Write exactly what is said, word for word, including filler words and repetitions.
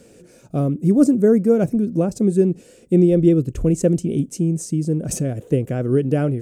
Um, he wasn't very good. I think it was, last time he was in, in the N B A was the twenty seventeen eighteen season. I say I think. I have it written down here.